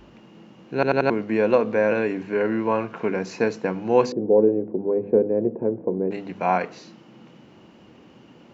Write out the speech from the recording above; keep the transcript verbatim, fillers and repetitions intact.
Life would be a lot better if everyone could access their most important information anytime from any device.